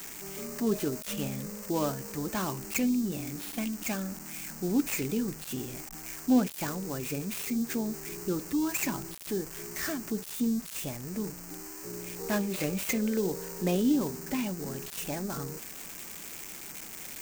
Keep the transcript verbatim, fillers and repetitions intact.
不久前我读到箴言三章五至六节，默想我人生中有多少次看不清前路。当人生路没有带我前往